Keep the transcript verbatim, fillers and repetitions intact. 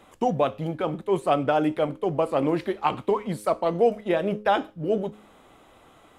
Кто ботинком, кто сандаликом, кто босоножкой, а кто и сапогом. И они так могут